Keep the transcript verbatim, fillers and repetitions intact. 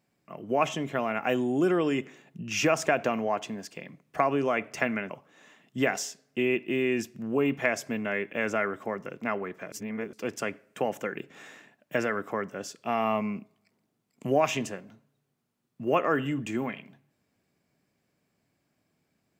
Uh, Washington, Carolina. I literally just got done watching this game, probably like ten minutes ago. Yes, it is way past midnight as I record this. Not way past. It's like twelve thirty as I record this. Um, Washington, what are you doing?